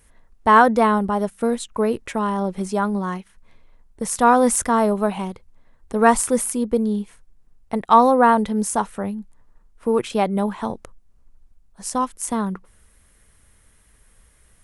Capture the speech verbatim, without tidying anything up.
Bowed down by the first great trial of his young life, the starless sky overhead, the restless sea beneath, and all around him suffering, for which he had no help. A soft sound